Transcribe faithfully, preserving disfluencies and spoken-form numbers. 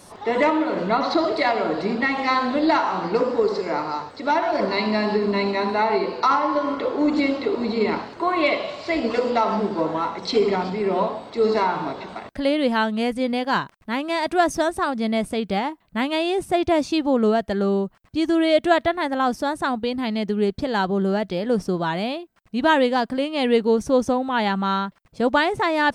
ဒါကြောင့်မလို့နောက်ဆုံးကြတော့ဒီနိုင်ငံလွတ်လပ်အောင်လုပ်ဖို့ဆိုတာဟာကျမတို့ရဲ့နိုင်ငံသူနိုင်ငံသားတွေအားလုံးတဦးချင်းတဦးချင်းဟာကိုယ့်ရဲ့စိတ်လုံလောက်မှုပေါ်မှာအခြေခံပြီးတော့စူးစမ်းရမှာဖြစ်ပါတယ်ကလေးတွေဟာငယ်စဉ်တည်းကနိုင်ငံအတွက်စွမ်းဆောင်ခြင်းနဲ့စိတ်ဓာတ်နိုင်ငံရေးစိတ်ဓာတ်ရှိဖို့လိုအပ်တယ်လို့ပြည်သူတွေအတွက်တတ်နိုင်သလောက်စွမ်းဆောင်ပေးနိုင်တဲ့သူတွေဖြစ်လာဖို့လိုအပ်တယ်လို့ဆိုပါတယ်မိဘတွေကကလေးငယ်တွေကိုဆိုဆုံးမရမှာရုပ်ပိုင်းဆိုင်ရာ